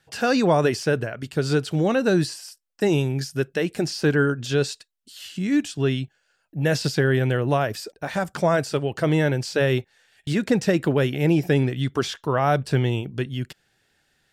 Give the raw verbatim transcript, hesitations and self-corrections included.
tell you why they said that, because it's one of those things that they consider just hugely necessary in their lives. I have clients that will come in and say, you can take away anything that you prescribe to me, but you